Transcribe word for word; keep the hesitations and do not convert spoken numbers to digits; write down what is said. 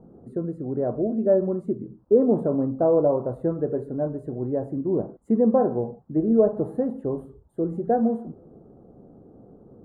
de seguridad pública del municipio. Hemos aumentado la dotación de personal de seguridad sin duda. Sin embargo, debido a estos hechos, solicitamos